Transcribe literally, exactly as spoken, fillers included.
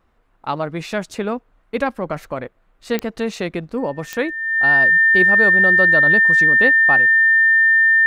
আমার বিশ্বাস ছিল এটা প্রকাশ করে, সেক্ষেত্রে সে কিন্তু অবশ্যই এইভাবে অভিনন্দন জানালে খুশি হতে পারে।